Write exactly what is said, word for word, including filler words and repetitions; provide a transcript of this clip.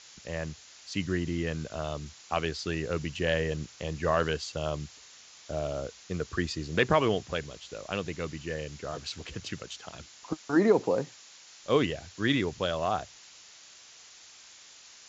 and C. Greedy and um, obviously O B J and, and Jarvis um, uh, in the preseason. They probably won't play much, though. I don't think O B J and Jarvis will get too much time. Greedy will play. Oh, yeah. Greedy will play a lot.